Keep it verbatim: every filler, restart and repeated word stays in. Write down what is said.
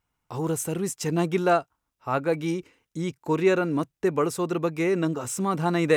ಅವ್ರ ಸರ್ವಿಸ್ ಚೆನ್ನಾಗಿಲ್ಲ, ಹಾಗಾಗಿ ಈ ಕೊರಿಯರ್ ಅನ್ ಮತ್ತೆ ಬಳಸೋದ್ರ ಬಗ್ಗೆ ನಂಗ್ ಅಸ್ಮಾಧಾನ ಇದೆ.